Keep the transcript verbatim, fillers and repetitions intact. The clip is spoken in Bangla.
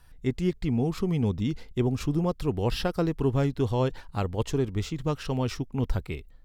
এটি একটি মৌসুমী নদী এবং শুধুমাত্র বর্ষাকালে প্রবাহিত হয় আর বছরের বেশিরভাগ সময় শুকনো থাকে।